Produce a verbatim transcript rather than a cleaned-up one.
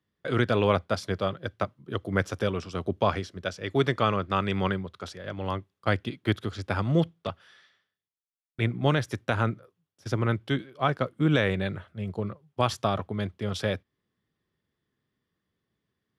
Yritän luoda tässä nyt, että joku metsäteollisuus on joku pahis, mitä se ei kuitenkaan ole, että nämä on niin monimutkaisia ja mulla on kaikki kytköksiä tähän, mutta niin monesti tähän se semmoinen ty- aika yleinen niin kuin vasta-argumentti on se, että